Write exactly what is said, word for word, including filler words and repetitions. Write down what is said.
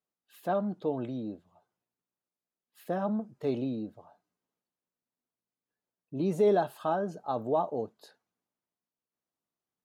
Ferme ton livre. Ferme tes livres. Lisez la phrase à voix haute.